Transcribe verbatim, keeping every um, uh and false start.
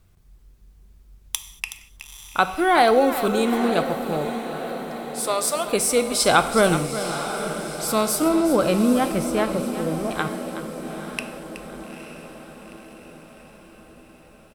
Apera a ɛwɔ mfoni no mu yɛ kɔkɔɔ. Sonsono kɛseɛ bi hyɛ apera no. Sonsono no wɔ ani akɛseɛ akɛseɛ ne a